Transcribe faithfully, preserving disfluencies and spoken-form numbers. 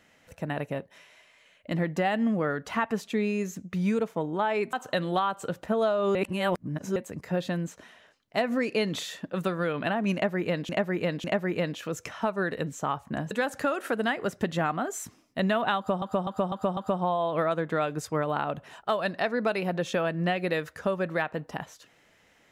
Connecticut. In her den were tapestries, beautiful lights, lots and lots of pillows, and cushions. Every inch of the room, and I mean every inch, every inch, every inch was covered in softness. The dress code for the night was pajamas, and no alcohol, alcohol, alcohol, or other drugs were allowed. Oh, and everybody had to show a negative COVID rapid test.